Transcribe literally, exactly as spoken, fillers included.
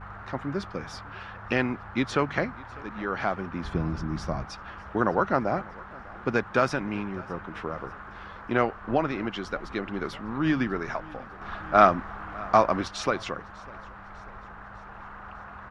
come from this place. And it's okay that you're having these feelings and these thoughts. We're going to work on that, but that doesn't mean you're broken forever. You know, one of the images that was given to me that was really, really helpful. Um, I'll, I'll be a slight story.